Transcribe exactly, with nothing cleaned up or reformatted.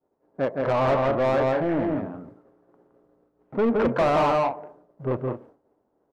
at God's right hand. Think about the